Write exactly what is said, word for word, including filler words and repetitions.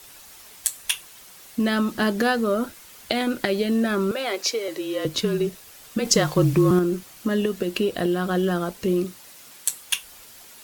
Nam Agago en aye nam me acheri acholi me chako duan malube ki alaka laka ping.